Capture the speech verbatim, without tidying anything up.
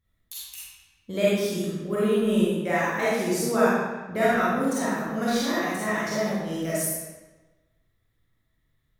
Lekki wuri ne da ake zuwa don a huta a kuma shaƙata a Jihar Legas.